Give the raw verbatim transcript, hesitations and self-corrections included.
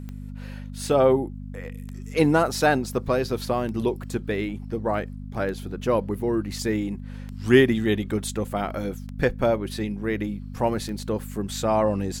So, in that sense, the players they've signed look to be the right players for the job. We've already seen really, really good stuff out of Pippa. We've seen really promising stuff from Sarr on his